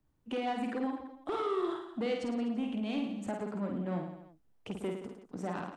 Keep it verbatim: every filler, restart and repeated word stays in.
Quedé así como, ¡ah! De hecho me indigné, o sea, fue como, no, ¿qué es esto? O sea,